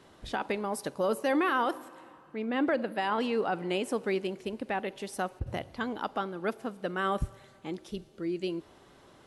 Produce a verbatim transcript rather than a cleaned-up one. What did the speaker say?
shopping malls to close their mouth. Remember the value of nasal breathing. Think about it yourself. Put that tongue up on the roof of the mouth and keep breathing.